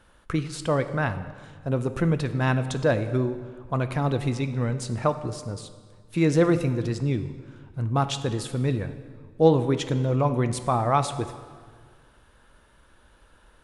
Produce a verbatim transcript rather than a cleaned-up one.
prehistoric man, and of the primitive man of today who, on account of his ignorance and helplessness, fears everything that is new and much that is familiar, all of which can no longer inspire us with